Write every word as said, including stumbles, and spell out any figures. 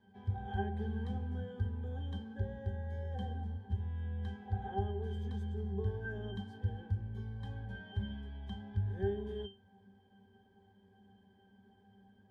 I can remember then I was just a boy of ten, hanging